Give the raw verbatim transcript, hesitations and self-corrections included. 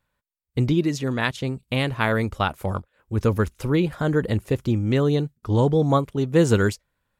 Indeed is your matching and hiring platform with over three hundred fifty million global monthly visitors